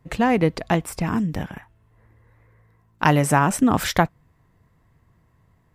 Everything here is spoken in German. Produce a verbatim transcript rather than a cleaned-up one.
gekleidet als der andere. Alle saßen auf Stadt